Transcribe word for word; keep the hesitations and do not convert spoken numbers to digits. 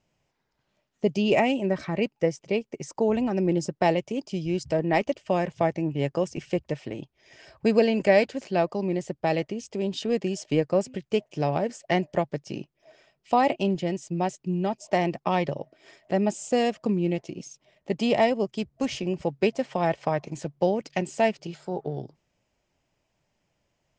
The D A in the Gharib district is calling on the municipality to use donated firefighting vehicles effectively. We will engage with local municipalities to ensure these vehicles protect lives and property. Fire engines must not stand idle. They must serve communities. The D A will keep pushing for better firefighting support and safety for all.